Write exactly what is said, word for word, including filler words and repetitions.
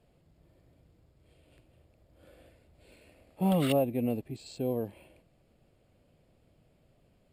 Oh, I'm glad to get another piece of silver.